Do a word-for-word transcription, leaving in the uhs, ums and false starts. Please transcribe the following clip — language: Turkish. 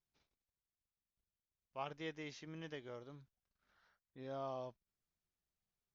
Vardiya değişimini de gördüm. Ya